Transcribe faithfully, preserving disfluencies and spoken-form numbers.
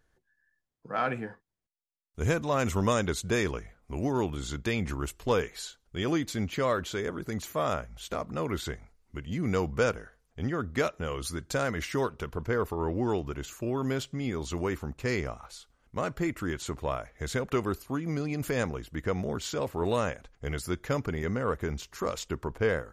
We're out of here. The headlines remind us daily, the world is a dangerous place. The elites in charge say everything's fine, stop noticing. But you know better, and your gut knows that time is short to prepare for a world that is four missed meals away from chaos. My Patriot Supply has helped over three million families become more self-reliant and is the company Americans trust to prepare.